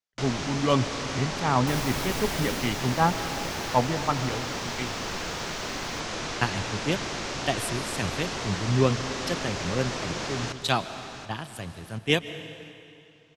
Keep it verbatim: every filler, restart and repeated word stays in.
Hùng Cu Luông đến chào nhân dịp kết thúc nhiệm kỳ công tác. Phóng viên Văn Hiếu thông tin. Tại buổi tiếp, đại sứ Sẻng Phết Hùng Cu Luông chân thành cảm ơn Tổng thống Vũ Trọng đã dành thời gian tiếp.